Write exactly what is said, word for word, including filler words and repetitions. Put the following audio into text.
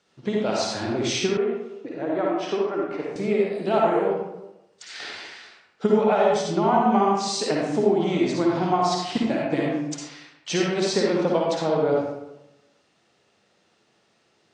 Bibas family, Shuri, our young children, Kathir and Ariel, who were aged nine months and four years when Hamas kidnapped them during the seventh of October